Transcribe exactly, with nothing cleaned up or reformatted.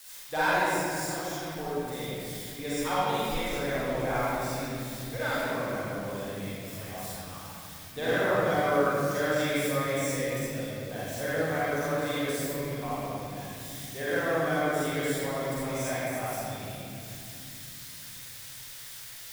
That is such an important thing, because how many kids are going to look out and see, they're not going to remember what they made in the playoffs or not. They're going to remember Jared Davis throwing a six like the bench. They're going to remember Jordan Davis smoking off of the bench. They're going to remember Davis scoring twenty seconds last game.